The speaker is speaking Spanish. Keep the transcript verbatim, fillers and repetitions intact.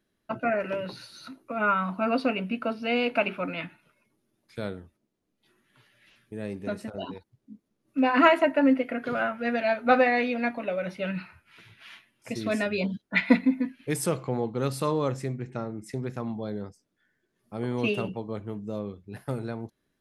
Para los uh, Juegos Olímpicos de California. Claro. Mira, interesante. Entonces, ajá, exactamente, creo que va a haber, va a haber ahí una colaboración que sí, suena sí. bien. Esos como crossover siempre están, siempre están buenos. A mí me gusta sí. un poco Snoop Dogg, la, la música.